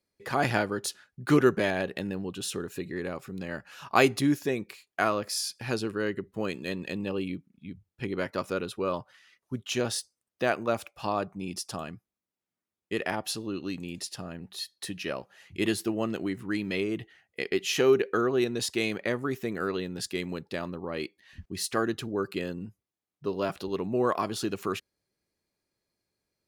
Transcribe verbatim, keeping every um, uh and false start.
Kai Havertz, good or bad, and then we'll just sort of figure it out from there. I do think Alex has a very good point, and, and Nelly, you, you piggybacked off that as well. We just, that left pod needs time. It absolutely needs time t- to gel. It is the one that we've remade. It showed early in this game, everything early in this game went down the right. We started to work in the left a little more. Obviously, the first